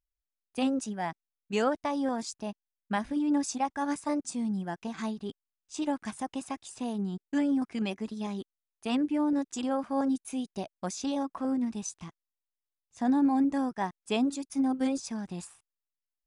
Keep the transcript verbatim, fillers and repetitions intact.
禅師は、病体をして、真冬の白川山中に分け入り、白笠家先生に運よく巡り合い、禅病の治療法について教えを請うのでした。その問答が禅術の文章です。